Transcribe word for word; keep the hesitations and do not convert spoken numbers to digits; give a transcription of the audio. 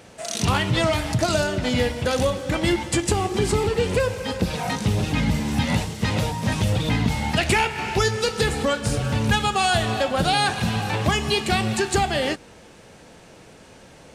I'm your Uncle Ernie and I welcome you to Tommy's Holiday Camp. The camp with the difference, never mind the weather, when you come to Tommy's.